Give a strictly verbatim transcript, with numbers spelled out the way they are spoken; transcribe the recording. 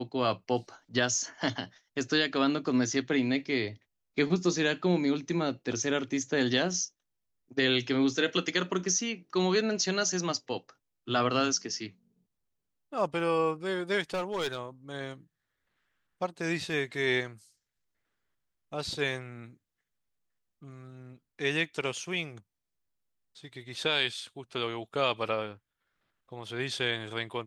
poco a pop, jazz. Estoy acabando con Messier Periné, que, que justo será como mi última tercera artista del jazz, del que me gustaría platicar, porque sí, como bien mencionas, es más pop. La verdad es que sí. No, pero debe, debe estar bueno. Me, parte dice que hacen mm, electro swing, así que quizá es justo lo que buscaba para, como se dice, reencontrar